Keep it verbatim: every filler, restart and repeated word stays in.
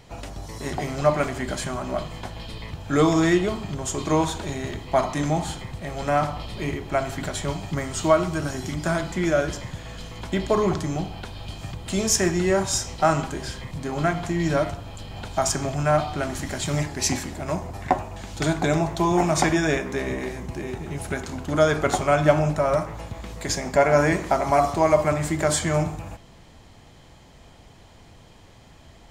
en una planificación anual. Luego de ello, nosotros eh, partimos en una eh, planificación mensual de las distintas actividades y por último, quince días antes de una actividad hacemos una planificación específica, ¿no? Entonces tenemos toda una serie de, de, de infraestructura de personal ya montada que se encarga de armar toda la planificación,